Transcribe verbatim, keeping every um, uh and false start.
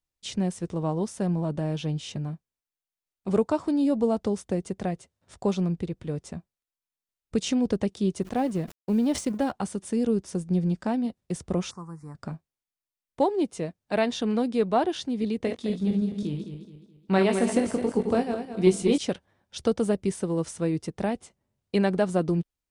светловолосая молодая женщина. В руках у нее была толстая тетрадь в кожаном переплете. Почему-то такие тетради у меня всегда ассоциируются с дневниками из прошлого века. Помните, раньше многие барышни вели такие дневники? Моя соседка по купе весь вечер что-то записывала в свою тетрадь, иногда в задумчивости.